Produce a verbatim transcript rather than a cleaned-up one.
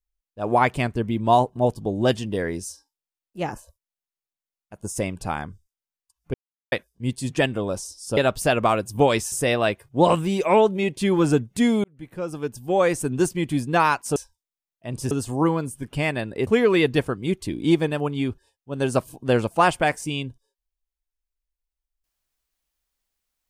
that why can't there be mul- multiple legendaries? Yes. At the same time. But right, Mewtwo's genderless, so get upset about its voice. Say like, well, the old Mewtwo was a dude because of its voice, and this Mewtwo's not, so and so this ruins the canon. It's clearly a different Mewtwo. Even when you when there's a there's a flashback scene